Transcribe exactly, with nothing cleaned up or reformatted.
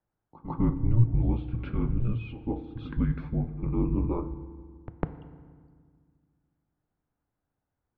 Quinnion was the terminus of the Sleaford-Penola line.